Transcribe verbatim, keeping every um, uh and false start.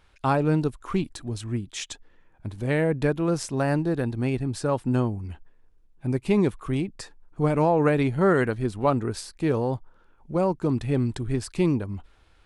island of Crete was reached, and there Daedalus landed and made himself known. And the king of Crete, who had already heard of his wondrous skill, welcomed him to his kingdom.